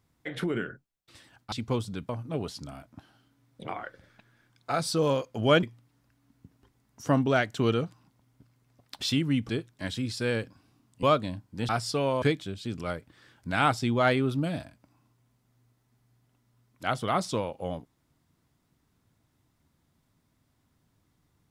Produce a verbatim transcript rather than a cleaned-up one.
Twitter. She posted it. Oh, no, it's not. All right. I saw one from Black Twitter. She reaped it and she said, bugging. Then I saw a picture. She's like, now I see why he was mad. That's what I saw on